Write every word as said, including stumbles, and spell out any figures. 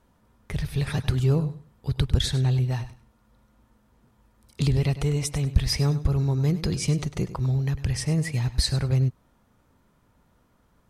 que refleja tu yo o tu personalidad. Libérate de esta impresión por un momento y siéntete como una presencia absorbente.